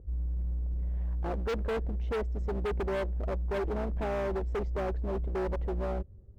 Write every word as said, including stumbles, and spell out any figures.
Uh, good girth of chest is indicative of great lung power, which these dogs need to be able to run